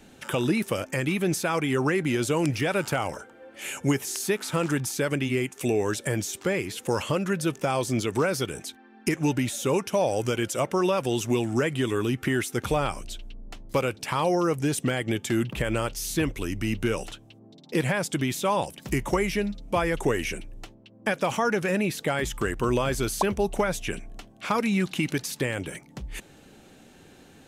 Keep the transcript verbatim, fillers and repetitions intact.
Khalifa, and even Saudi Arabia's own Jeddah Tower. With six hundred seventy-eight floors and space for hundreds of thousands of residents, it will be so tall that its upper levels will regularly pierce the clouds. But a tower of this magnitude cannot simply be built. It has to be solved, equation by equation. At the heart of any skyscraper lies a simple question: how do you keep it standing?